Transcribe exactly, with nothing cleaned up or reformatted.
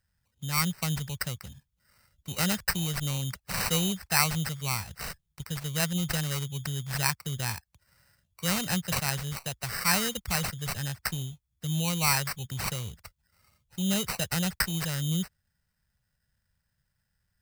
non-fungible token. The N F T is named Save Thousands of Lives because the revenue generated will do exactly that. Graham emphasizes that the higher the price of this N F T, the more lives will be saved. He notes that N F Ts are a new